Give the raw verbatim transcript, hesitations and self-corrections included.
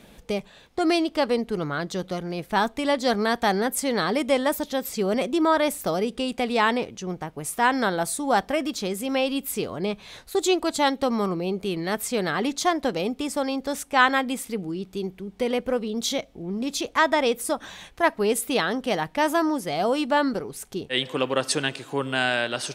Domenica ventuno maggio torna infatti la giornata nazionale dell'Associazione Dimore Storiche Italiane, giunta quest'anno alla sua tredicesima edizione. Su cinquecento monumenti nazionali, centoventi sono in Toscana, distribuiti in tutte le province, undici ad Arezzo, tra questi anche la Casa Museo Ivan Bruschi. In collaborazione anche con l'associazione